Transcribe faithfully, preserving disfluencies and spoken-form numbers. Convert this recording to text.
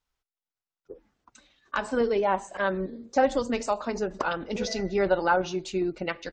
Absolutely, yes. Um, TeleTools makes all kinds of um, interesting gear that allows you to connect your